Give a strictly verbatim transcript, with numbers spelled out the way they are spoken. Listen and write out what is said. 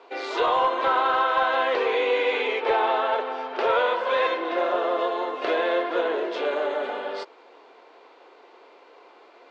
Almighty God, perfect love, ever just.